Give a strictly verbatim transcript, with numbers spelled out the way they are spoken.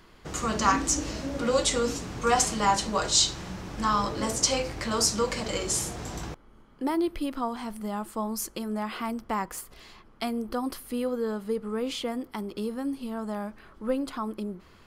Product, Bluetooth bracelet watch. Now let's take a close look at this. Many people have their phones in their handbags and don't feel the vibration and even hear their ringtone in